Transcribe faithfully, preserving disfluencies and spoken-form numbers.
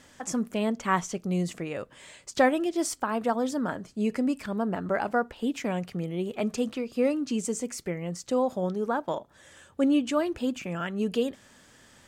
That's some fantastic news for you. Starting at just five dollars a month, you can become a member of our Patreon community and take your Hearing Jesus experience to a whole new level. When you join Patreon, you gain